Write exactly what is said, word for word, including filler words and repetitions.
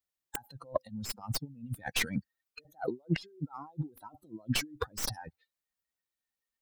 ethical, and responsible manufacturing. Get that luxury vibe without the luxury price tag.